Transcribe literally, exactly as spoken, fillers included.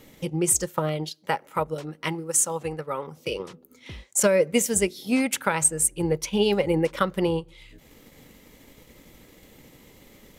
had misdefined that problem and we were solving the wrong thing. So this was a huge crisis in the team and in the company.